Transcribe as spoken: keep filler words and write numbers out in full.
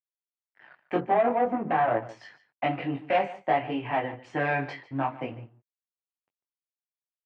The boy was embarrassed and confessed that he had observed nothing.